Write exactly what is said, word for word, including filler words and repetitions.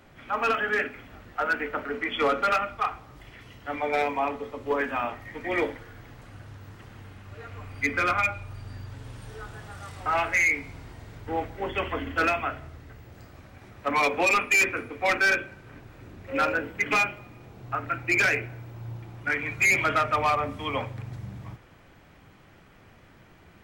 na malaki rin ang naging sakripisyo at sa lahat pa ng mga mahal ko sa buhay na tumulong. Kita lahat sa aking buong pusong pagsalamat sa mga volunteers at supporters na nagsipan at nagbigay ng hindi matatawarang tulong.